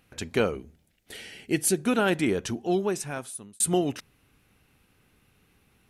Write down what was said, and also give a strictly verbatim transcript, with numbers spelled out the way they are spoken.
to go. It's a good idea to always have some small